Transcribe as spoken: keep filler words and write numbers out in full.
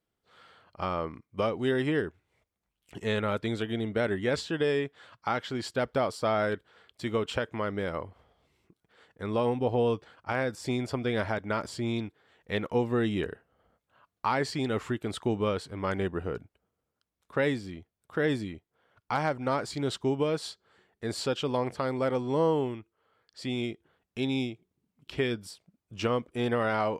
Um, but we are here, and uh, things are getting better. Yesterday, I actually stepped outside to go check my mail, and lo and behold, I had seen something I had not seen in over a year. I seen a freaking school bus in my neighborhood. Crazy, crazy. I have not seen a school bus in such a long time, let alone see any kids jump in or out